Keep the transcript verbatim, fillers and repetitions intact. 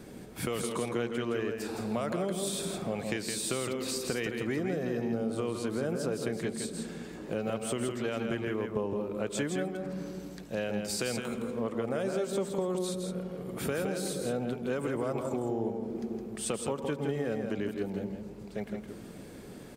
First, congratulate Magnus on his third straight win in uh, those events. I think it's an absolutely unbelievable achievement. And thank organizers, of course, fans, and everyone who supported me and believed in me. Thank you.